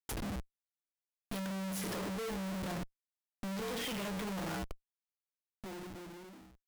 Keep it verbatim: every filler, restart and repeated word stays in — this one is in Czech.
Jenom si to uvědomíme. Můžete si gratulovat.